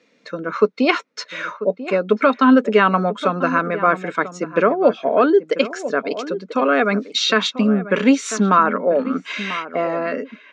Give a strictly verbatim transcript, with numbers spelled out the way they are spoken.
etthundrasjuttioett. Och då pratar han lite grann om också om det här med varför det faktiskt är bra att ha lite extra vikt. Och det talar även Kerstin Brismar om. Eh,